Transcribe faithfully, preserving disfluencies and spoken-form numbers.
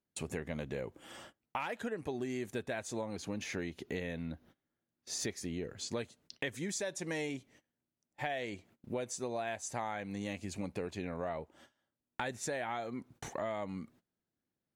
That's what they're going to do. I couldn't believe that that's the longest win streak in sixty years. Like, if you said to me, hey, what's the last time the Yankees won thirteen in a row? I'd say I'm um,